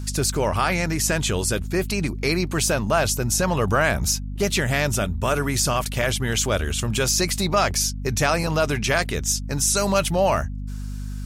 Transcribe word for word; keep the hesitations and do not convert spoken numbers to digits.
to score high-end essentials at fifty to eighty percent less than similar brands. Get your hands on buttery soft cashmere sweaters from just sixty bucks, Italian leather jackets, and so much more.